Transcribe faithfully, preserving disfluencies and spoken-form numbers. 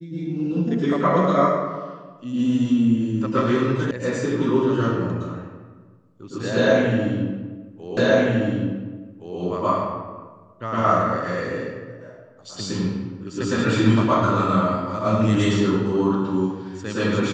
não tem que ficar bacana. E também nunca é ser piloto de avião, cara. Eu sei. Opa. Cara, é. Assim, eu sempre achei muito bacana a ambiente do aeroporto, sempre